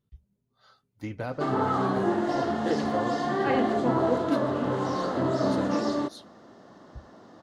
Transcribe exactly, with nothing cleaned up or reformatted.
The Babylonian Empire developed